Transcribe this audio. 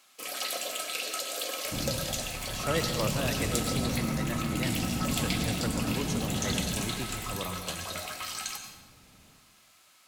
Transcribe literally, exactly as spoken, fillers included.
¿Sabes cosa? Que tots cinc mirem els servidors reconeguts segons feines polítics a favor o en contra.